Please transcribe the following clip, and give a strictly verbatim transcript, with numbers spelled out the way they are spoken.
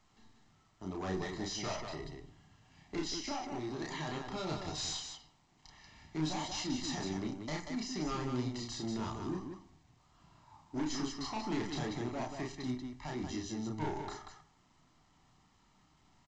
and the way they're constructed, it struck me that it had a purpose. It was actually telling me everything I needed to know, which would probably have taken about fifty pages in the book.